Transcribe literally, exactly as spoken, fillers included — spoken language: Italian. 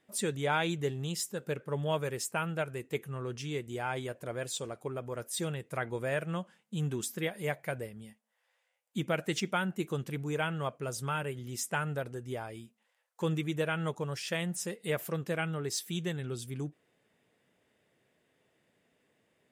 di A I del N I S T per promuovere standard e tecnologie di A I attraverso la collaborazione tra governo, industria e accademie. I partecipanti contribuiranno a plasmare gli standard di A I, condivideranno conoscenze e affronteranno le sfide nello sviluppo